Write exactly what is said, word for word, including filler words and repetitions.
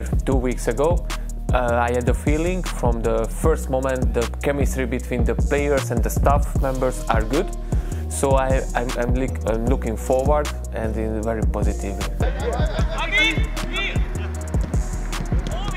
Two weeks ago, uh, I had the feeling from the first moment the chemistry between the players and the staff members are good. So I, I'm, I'm, I'm looking forward and in very positively.